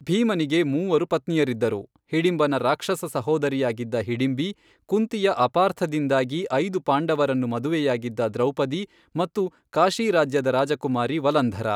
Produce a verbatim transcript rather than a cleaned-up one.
ಭೀಮನಿಗೆ ಮೂವರು ಪತ್ನಿಯರಿದ್ದರು. ಹಿಡಿಂಬನ ರಾಕ್ಷಸ ಸಹೋದರಿಯಾಗಿದ್ದ ಹಿಡಿಂಬಿ, ಕುಂತಿಯ ಅಪಾರ್ಥದಿಂದಾಗಿ ಐದು ಪಾಂಡವರನ್ನು ಮದುವೆಯಾಗಿದ್ದ ದ್ರೌಪದಿ ಮತ್ತು ಕಾಶೀ ರಾಜ್ಯದ ರಾಜಕುಮಾರಿ ವಲಂಧರಾ.